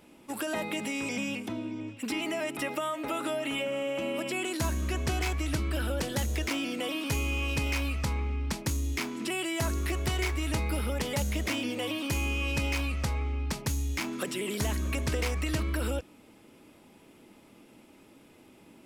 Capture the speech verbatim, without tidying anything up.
भूख लगदी जीन विच बंब गोरिए ओ जेड़ी लक तेरे दी लुक होर लकदी नहीं जेड़ी अख तेरे दी लुक होर अखदी नहीं ओ जेड़ी लक तेरे दी लुक होर